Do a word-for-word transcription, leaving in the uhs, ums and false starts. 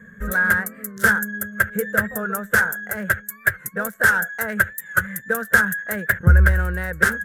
Slide, drop, hit them for no stop, ayy. Don't stop, ayy. Don't stop, ayy. Run a man on that beat.